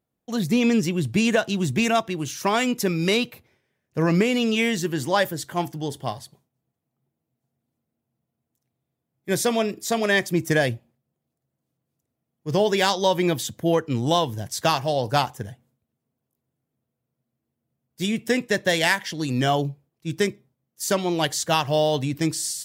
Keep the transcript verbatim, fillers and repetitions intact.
his demons. He was beat up. He was beat up. He was trying to make the remaining years of his life as comfortable as possible. You know, someone someone asked me today, with all the outloving of support and love that Scott Hall got today, do you think that they actually know? Do you think someone like Scott Hall, do you think